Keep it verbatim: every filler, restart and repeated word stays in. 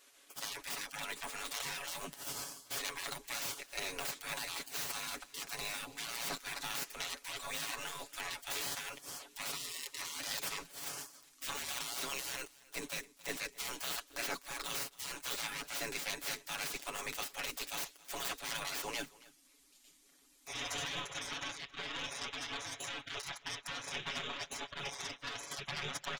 Pero el micrófono de la oración, tienen preocupados que no se pueden ejecutar, ya tenía varios acuerdos con el gobierno, con la oposición, con la elección, con la unión entre, entre tantos desacuerdos, tantos avances en diferentes sectores económicos, políticos, ¿cómo se puede lograr esa unión?